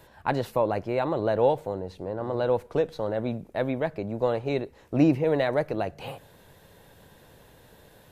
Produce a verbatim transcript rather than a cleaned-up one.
I just felt like, yeah, I'm gonna let off on this, man. I'm gonna let off clips on every every record. You're gonna hear, leave hearing that record like, damn.